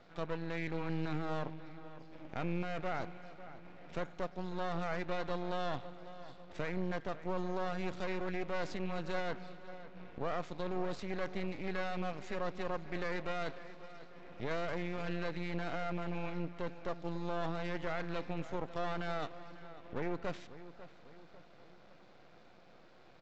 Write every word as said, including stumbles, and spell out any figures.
تعقب الليل والنهار. أما بعد، فاتقوا الله عباد الله، فإن تقوى الله خير لباس وزاد، وأفضل وسيلة إلى مغفرة رب العباد. يا أيها الذين آمنوا إن تتقوا الله يجعل لكم فرقانا ويكفر